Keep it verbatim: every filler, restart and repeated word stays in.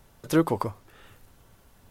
Vad heter du, K K?